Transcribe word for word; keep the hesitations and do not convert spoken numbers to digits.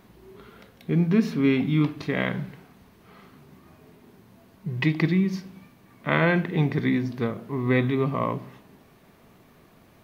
In this way you can decrease and increase the value of